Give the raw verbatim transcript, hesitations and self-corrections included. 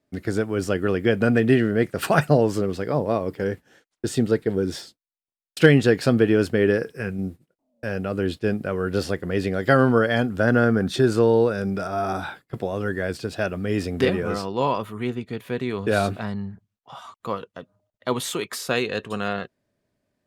because it was like really good. Then they didn't even make the finals, and it was like, oh wow, okay. It seems like it was strange. Like some videos made it, and and others didn't. That were just like amazing. Like I remember Ant Venom and Chisel and uh, a couple other guys just had amazing videos. There were a lot of really good videos. Yeah, and oh god, I, I was so excited when I